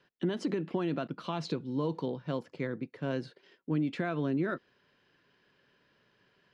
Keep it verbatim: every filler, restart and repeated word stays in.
And that's a good point about the cost of local healthcare, because when you travel in Europe,